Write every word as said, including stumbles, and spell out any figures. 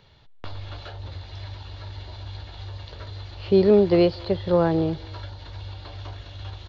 фильм двести желаний